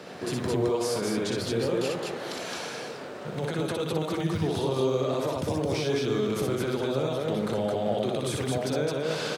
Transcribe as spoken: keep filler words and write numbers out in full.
Team Power, c'est James Maylock. Donc un auteur notamment connu pour euh, avoir prolongé le, le fameux Blade Runner, donc en, en deux tomes supplémentaires.